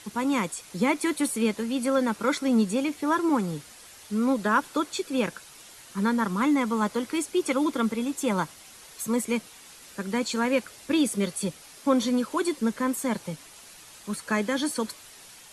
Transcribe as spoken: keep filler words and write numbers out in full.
понять. Я тетю Свету видела на прошлой неделе в филармонии. Ну да, в тот четверг. Она нормальная была, только из Питера утром прилетела. В смысле, когда человек при смерти, он же не ходит на концерты. Пускай даже собственно.